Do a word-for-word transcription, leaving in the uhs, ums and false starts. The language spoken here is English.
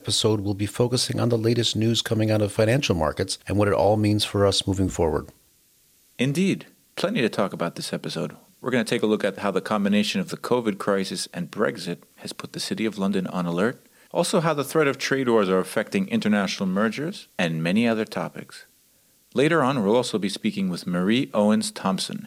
episode, we'll be focusing on the latest news coming out of financial markets and what it all means for us moving forward. Indeed. Plenty to talk about this episode. We're going to take a look at how the combination of the COVID crisis and Brexit has put the City of London on alert, also how the threat of trade wars are affecting international mergers, and many other topics. Later on, we'll also be speaking with Marie Owens Thompson,